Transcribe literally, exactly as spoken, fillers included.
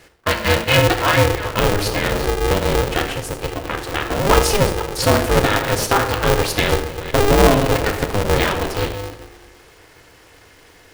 And I understand the objections that people have to that. Once you sort through that and start to understand the moral and ethical reality